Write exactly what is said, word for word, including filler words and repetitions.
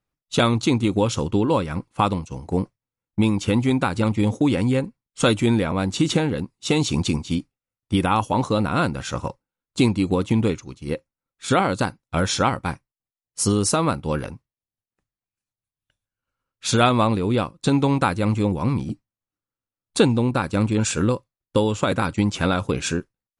向晋帝国首都洛阳发动总攻，命前军大将军呼延焉率军两万七千人先行进击。抵达黄河南岸的时候，晋帝国军队主捷，十二战而十二败，死三万多人。始安王刘耀、征东大将军王弥、镇东大将军石勒都率大军前来会师，